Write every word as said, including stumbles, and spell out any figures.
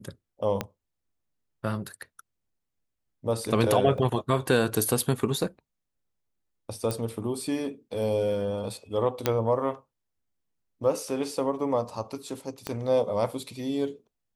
اه. فهمتك. بس طب انت انت عمرك ما فكرت تستثمر فلوسك؟ استثمر فلوسي، آه، جربت كذا مرة، بس لسه برضو ما اتحطيتش في حتة ان انا يبقى معايا فلوس كتير